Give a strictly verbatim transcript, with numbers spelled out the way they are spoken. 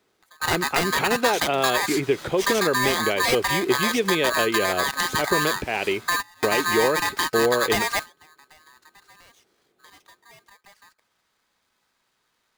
I'm I'm kind of that uh, either coconut or mint guy. So if you if you give me a, a uh, peppermint patty, right, York, or an